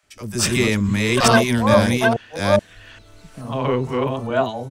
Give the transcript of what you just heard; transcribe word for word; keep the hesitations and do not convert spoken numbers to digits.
of this game, mate, on the internet. Uh, oh, well.